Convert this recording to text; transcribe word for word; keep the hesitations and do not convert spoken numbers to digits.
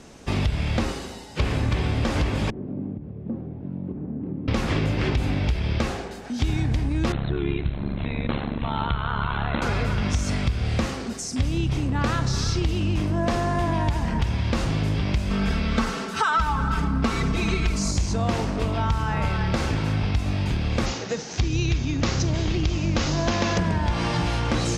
The fear you deliver.